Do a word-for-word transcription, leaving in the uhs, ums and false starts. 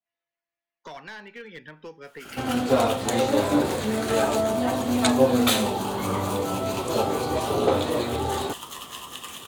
ก่อนหน้านี้ก็เห็นทำตัวปกติ